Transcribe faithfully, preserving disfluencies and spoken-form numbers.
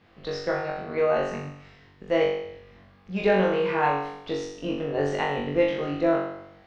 just growing up and realizing that you don't only have just even as any individual, you don't